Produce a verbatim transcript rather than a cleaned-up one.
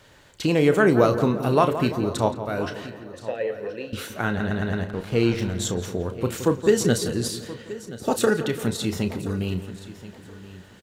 Tina, you're very welcome. A lot of people will talk about relief and, and, and, and occasion and so forth, but for businesses, what sort of a difference do you think it will mean?